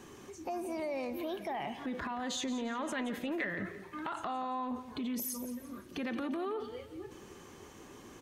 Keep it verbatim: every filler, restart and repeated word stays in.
This is a finger. We polished your nails on your finger. Uh-oh. Did you get a boo-boo?